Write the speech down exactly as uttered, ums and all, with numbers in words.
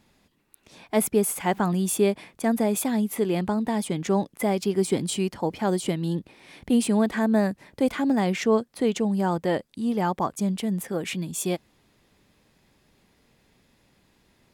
S B S 采访了一些将在下一次联邦大选中在这个选区投票的选民，并询问他们对他们来说最重要的医疗保健政策是哪些。